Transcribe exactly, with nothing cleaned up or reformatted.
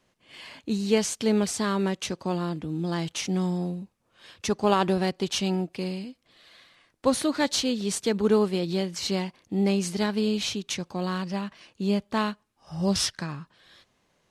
Jestli mlsáme čokoládu mléčnou, čokoládové tyčinky, posluchači jistě budou vědět, že nejzdravější čokoláda je ta hořká.